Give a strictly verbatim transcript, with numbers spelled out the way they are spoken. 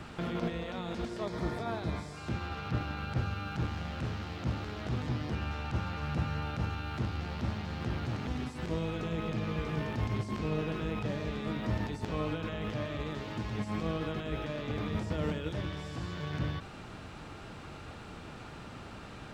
Fumer un sacrifice. It's more than a game, it's more than a game, it's more than a game, it's more than a game, it's a release.